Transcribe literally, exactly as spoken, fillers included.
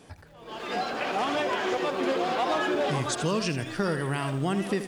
The explosion occurred around one fifteen.